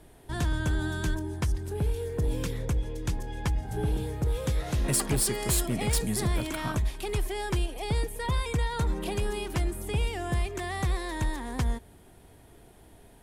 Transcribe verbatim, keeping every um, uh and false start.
Exclusive to speedx music dot com. Can you feel me inside now? Can you even see right now?